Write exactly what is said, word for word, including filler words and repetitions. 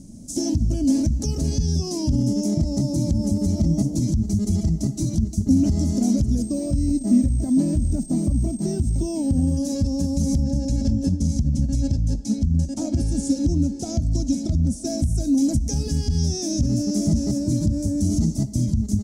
Siempre me he recorrido, una que otra vez le doy directamente hasta San Francisco. A veces en un atajo y otras veces en una escalera.